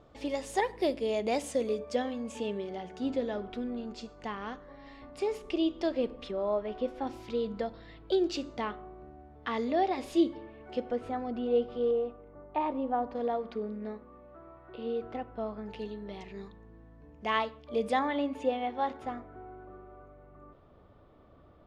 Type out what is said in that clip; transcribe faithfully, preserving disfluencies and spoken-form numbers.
Filastrocche che adesso leggiamo insieme dal titolo Autunno in città, c'è scritto che piove, che fa freddo in città. Allora sì che possiamo dire che è arrivato l'autunno e tra poco anche l'inverno. Dai, leggiamole insieme, forza!